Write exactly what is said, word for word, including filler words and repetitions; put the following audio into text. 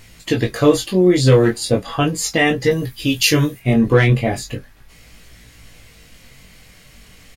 to the coastal resorts of Hunstanton, Keacham and Brancaster.